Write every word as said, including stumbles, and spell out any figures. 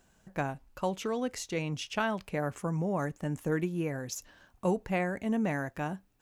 Cultural Exchange Childcare for more than thirty years. Au Pair in America,